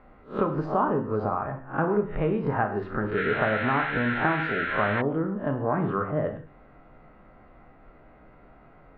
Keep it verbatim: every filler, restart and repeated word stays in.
So besotted was I, I would have paid to have this printed if I had not been counseled by an older and wiser head.